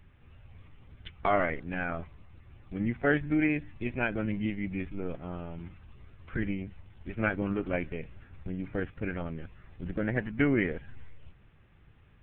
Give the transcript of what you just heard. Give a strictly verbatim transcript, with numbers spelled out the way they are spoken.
Alright, now when you first do this, it's not going to give you this little um pretty, it's not going to look like that when you first put it on there. What you're going to have to do is,